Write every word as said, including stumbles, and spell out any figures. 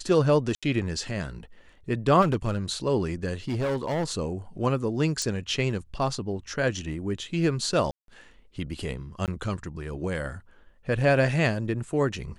still held the sheet in his hand. It dawned upon him slowly that he held also one of the links in a chain of possible tragedy which he himself, he became uncomfortably aware, had had a hand in forging.